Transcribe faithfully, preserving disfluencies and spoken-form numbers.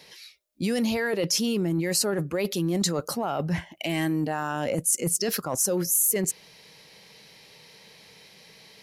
you inherit a team and you're sort of breaking into a club, and uh, it's it's difficult. So since